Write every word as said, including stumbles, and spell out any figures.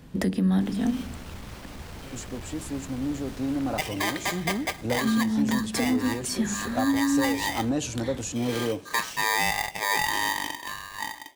時もあるじゃん。Τους υποψήφιους νομίζω ότι είναι μαραθωνίους, mm-hmm. δηλαδή συνεχίζουν τις περιοδίες τους από χθες, αμέσως μετά το συνέδριο